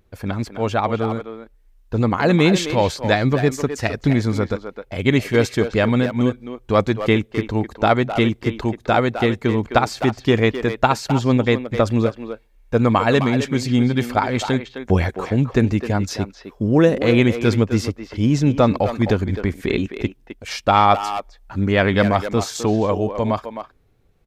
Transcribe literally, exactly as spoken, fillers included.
der Finanzbranche arbeitet, der normale Mensch draußen, der einfach jetzt der Zeitung ist und sagt, eigentlich hörst du ja permanent nur, dort wird Geld gedruckt, da wird Geld gedruckt, da wird Geld gedruckt, das wird gerettet, das muss man retten, das muss man... Der normale Mensch muss sich irgendwie die Frage stellen, woher kommt denn die ganze Kohle eigentlich, dass man diese Krisen dann auch wieder bewältigt? Staat, Amerika macht das so, Europa macht...